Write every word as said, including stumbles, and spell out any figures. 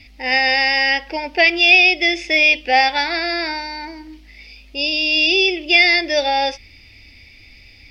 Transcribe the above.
accompagné de ses parents, il viendra